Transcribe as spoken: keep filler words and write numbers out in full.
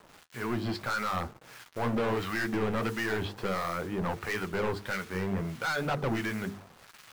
it was just kind of one of those, we were doing other beers to, uh, you know, pay the bills kind of thing. And uh, not that we didn't